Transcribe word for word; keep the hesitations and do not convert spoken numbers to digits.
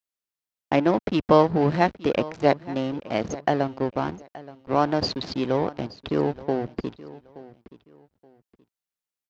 I know people who have the exact name as Elangovan, Ronald Susilo, and Teo Ho Pin.